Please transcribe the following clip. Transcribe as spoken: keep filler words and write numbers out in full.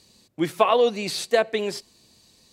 We follow these stepping